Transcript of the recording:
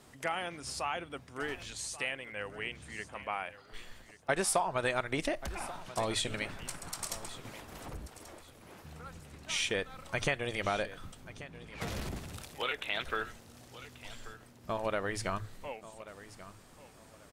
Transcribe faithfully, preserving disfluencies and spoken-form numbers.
guy on the side of the bridge just standing there waiting for you to come by. I just saw him. Are they underneath it? Oh, he's shooting me. Shit. I can't do anything about it. I can't do anything about it. What a camper. What a camper. Oh, whatever. He's gone. Oh, whatever. He's gone.